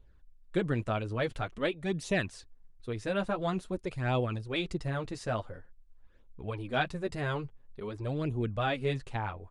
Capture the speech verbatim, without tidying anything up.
Gudbrand thought his wife talked right good sense, so he set off at once with the cow on his way to town to sell her. But when he got to the town, there was no one who would buy his cow.